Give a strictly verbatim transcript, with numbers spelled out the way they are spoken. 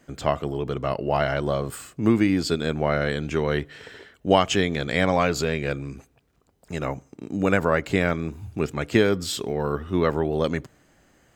and talk a little bit about why I love movies and, and why I enjoy watching and analyzing and, you know, whenever I can with my kids or whoever will let me